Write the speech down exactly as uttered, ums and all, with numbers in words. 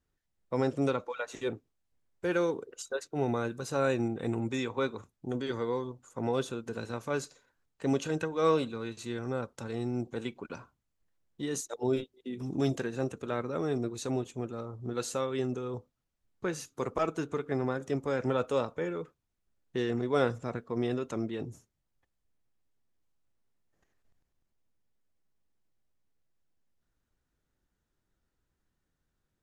aumentando la población. Pero esta es como más basada en, en un videojuego, un videojuego famoso de las afas que mucha gente ha jugado y lo decidieron adaptar en película. Y está muy, muy interesante, pero la verdad me, me gusta mucho, me la, me la estaba viendo pues por partes porque no me da el tiempo de vérmela toda, pero eh, muy buena, la recomiendo también.